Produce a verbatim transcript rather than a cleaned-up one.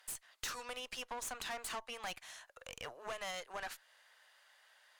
too many people sometimes helping. Like when a when a